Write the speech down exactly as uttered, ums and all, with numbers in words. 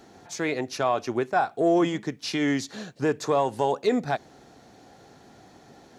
battery and charger with that, or you could choose the twelve volt impact